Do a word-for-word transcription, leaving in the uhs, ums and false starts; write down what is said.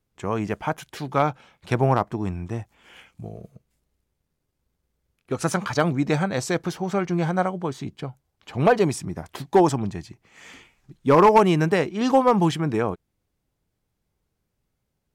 이제 파트 투가 개봉을 앞두고 있는데 뭐 역사상 가장 위대한 에스에프 소설 중에 하나라고 볼 수 있죠. 정말 재밌습니다. 두꺼워서 문제지. 여러 권이 있는데 읽어만 보시면 돼요.